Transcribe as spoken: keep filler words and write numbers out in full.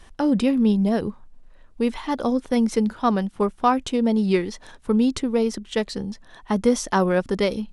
Oh dear me, no. We've had all things in common for far too many years for me to raise objections at this hour of the day.